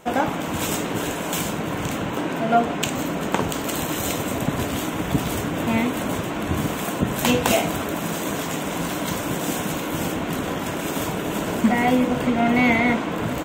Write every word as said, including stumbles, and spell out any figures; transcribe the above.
Hello. Hả? Đi kìa. Đây, có khi đó nè.